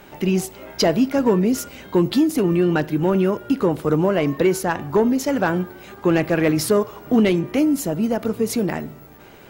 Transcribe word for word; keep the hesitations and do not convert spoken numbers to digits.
Actriz Chavica Gómez, con quien se unió en matrimonio y conformó la empresa Gómez Albán, con la que realizó una intensa vida profesional.